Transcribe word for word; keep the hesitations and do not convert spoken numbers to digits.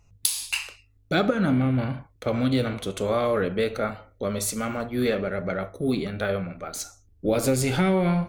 Baba na mama pamoja na mtoto wao Rebeka wamesimama juu ya barabara kuu iendayo Mombasa. Wazazi hawa